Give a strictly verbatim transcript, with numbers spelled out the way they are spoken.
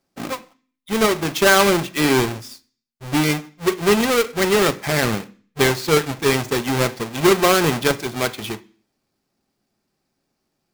You know, the challenge is being when you're when you're a parent, there are certain things that you have to you're learning just as much as your